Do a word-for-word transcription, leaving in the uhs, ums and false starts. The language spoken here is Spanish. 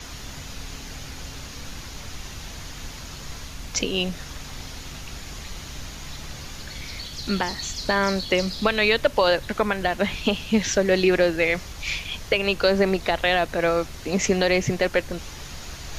Sí, bastante. Bueno, yo te puedo recomendar solo libros de técnicos de mi carrera, pero si no eres intérprete